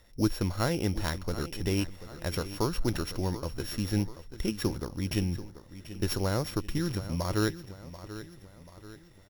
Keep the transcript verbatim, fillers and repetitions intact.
with some high-impact weather today as our first winter storm of the season takes over the region. This allows for periods of moderate